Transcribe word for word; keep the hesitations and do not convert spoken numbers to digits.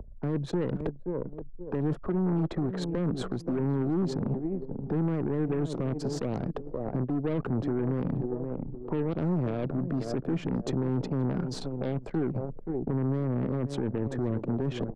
I observed that if putting me to expense was the only reason, they might lay those thoughts aside and be welcome to remain, for what I had would be sufficient to maintain us all three in a manner answerable to our condition.